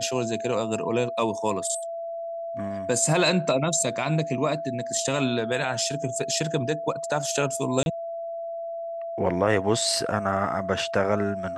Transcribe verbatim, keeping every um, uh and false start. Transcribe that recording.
شغل زي كده غير قليل قوي خالص. امم بس هل انت نفسك عندك الوقت انك تشتغل بعيد عن الشركه؟ الشركه مديك وقت تعرف تشتغل فيه اونلاين؟ والله بص انا بشتغل من